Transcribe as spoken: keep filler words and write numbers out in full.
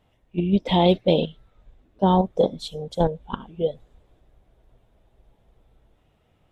于台北高等行政法院